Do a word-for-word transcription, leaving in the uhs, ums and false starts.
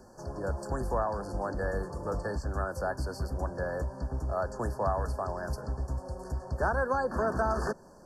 You have twenty-four hours in one day, rotation, run its axis is one day, uh, twenty-four hours final answer. Got it right for a thousand.